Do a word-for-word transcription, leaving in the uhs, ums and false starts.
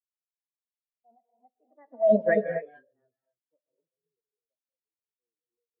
Let's think about the waves right now.